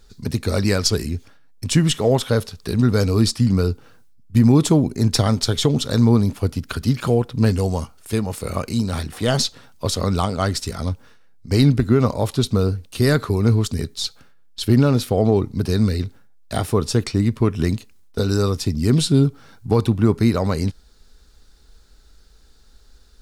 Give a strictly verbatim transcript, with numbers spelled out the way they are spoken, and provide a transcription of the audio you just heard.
Men det gør de altså ikke. En typisk overskrift, den vil være noget i stil med: vi modtog en transaktionsanmodning fra dit kreditkort med nummer femogfyrre enoghalvfjerds, og så en lang række stjerner. Mailen begynder oftest med: kære kunde hos Nets. Svindlernes formål med denne mail er at få dig til at klikke på et link, der leder dig til en hjemmeside, hvor du bliver bedt om at ind